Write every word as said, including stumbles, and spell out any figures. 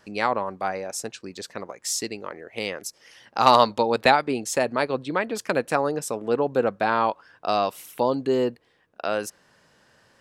out on by essentially just kind of like sitting on your hands. Um, but with that being said, Michael, do you mind just kind of telling us a little bit about uh, funded uh,